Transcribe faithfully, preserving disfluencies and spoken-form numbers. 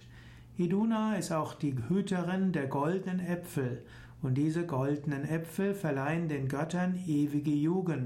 Iduna ist auch die Hüterin der goldenen Äpfel und diese goldenen Äpfel verleihen den Göttern ewige Jugend.